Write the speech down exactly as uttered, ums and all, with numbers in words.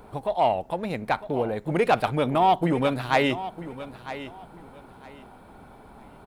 เขาก็ออกเขาไม่เห็นกักตัวเลยกูไม่ได้กลับจากเมืองนอกกูอยู่เมืองไทยกูอยู่เมืองไทย